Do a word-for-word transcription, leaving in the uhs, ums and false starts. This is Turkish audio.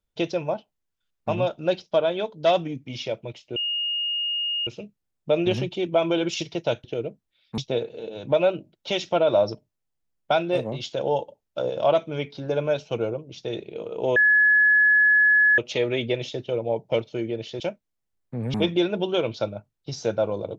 şirketin var Hı hı. ama nakit paran yok. Daha büyük bir iş yapmak istiyorsun. Bana Hı diyorsun hı. ki ben böyle bir şirket açıyorum. İşte e, bana cash para lazım. Ben de Tamam. işte o e, Arap müvekkillerime soruyorum. İşte e, o, o çevreyi genişletiyorum. O portföyü genişleteceğim. Hı hı. Ve birini buluyorum sana hissedar olarak.